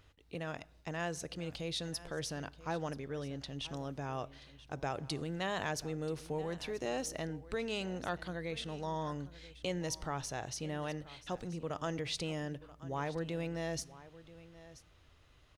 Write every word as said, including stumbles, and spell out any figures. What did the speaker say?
you know, and as a communications person, I want to be really intentional about about doing that as we move forward through this and bringing our congregation along in this process, you know, and helping people to understand why we're doing this.